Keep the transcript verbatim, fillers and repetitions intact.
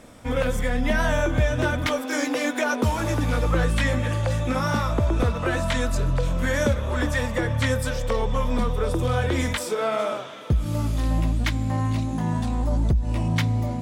Разгоняя вена кровь, ты не готов, не надо прости мне, но надо проститься, вверх улететь как птица, чтобы вновь раствориться.